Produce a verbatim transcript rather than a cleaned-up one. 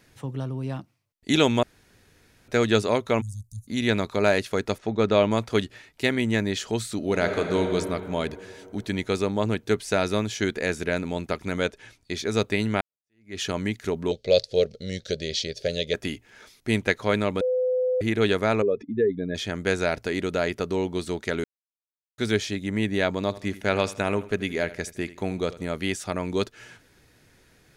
Foglalója. Elon Musk, hogy az alkalmazottak írjanak alá egyfajta fogadalmat, hogy keményen és hosszú órákat dolgoznak majd. Úgy tűnik azonban, hogy több százan, sőt ezren mondtak nemet, és ez a tény már a cég és a Microblog platform működését fenyegeti. Péntek hajnalban hír, hogy a vállalat ideiglenesen bezárta irodáit a dolgozók előtt. A közösségi médiában aktív felhasználók pedig elkezdték kongatni a vészharangot,